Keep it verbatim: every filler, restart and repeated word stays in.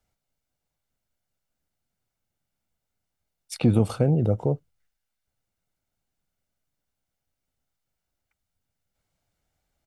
Schizophrénie, d'accord?